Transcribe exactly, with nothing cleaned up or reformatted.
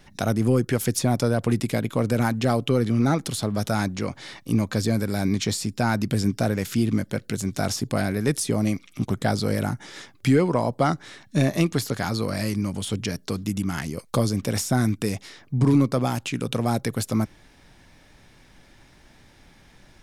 Tra di voi più affezionato della politica ricorderà già autore di un altro salvataggio in occasione della necessità di presentare le firme per presentarsi poi alle elezioni, in quel caso era Più Europa, eh, e in questo caso è il nuovo soggetto di Di Maio. Cosa interessante, Bruno Tabacci lo trovate questa mattina